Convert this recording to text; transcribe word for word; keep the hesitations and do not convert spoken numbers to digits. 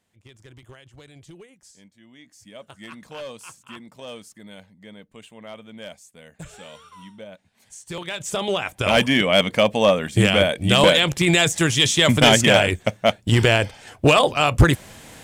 The kid's going to be graduating in two weeks. In two weeks, yep. Getting close. Getting close. Gonna gonna push one out of the nest there. So, you bet. Still got some left, though. I do. I have a couple others. You yeah. bet. You no bet. Empty nesters just yet for this guy. You bet. Well, uh, pretty...